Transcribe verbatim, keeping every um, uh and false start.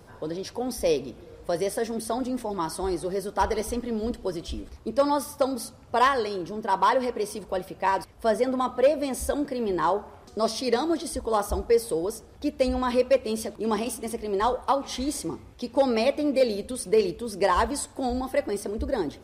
Quando a gente consegue fazer essa junção de informações, o resultado ele é sempre muito positivo. Então nós estamos, para além de um trabalho repressivo qualificado, fazendo uma prevenção criminal. Nós tiramos de circulação pessoas que têm uma repetência e uma reincidência criminal altíssima, que cometem delitos, delitos graves com uma frequência muito grande.